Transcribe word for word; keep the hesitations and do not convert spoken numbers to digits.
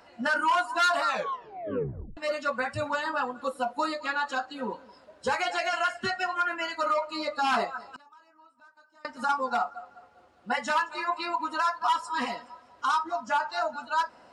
न रोजगार है। मेरे जो बैठे हुए हैं मैं उनको सबको ये कहना चाहती हूँ, जगह जगह रास्ते पे उन्होंने मेरे को रोक के ये कहा है हमारे रोजगार का क्या इंतजाम होगा। मैं जानती हूँ कि वो गुजरात पास में है, आप लोग जाते हो गुजरात